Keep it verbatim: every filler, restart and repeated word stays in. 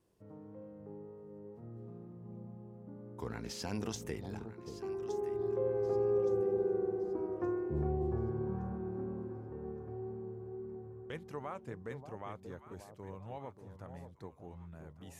Con Alessandro Stella. Con Alessandro Stella. Ben trovate e ben trovati a questo nuovo appuntamento con B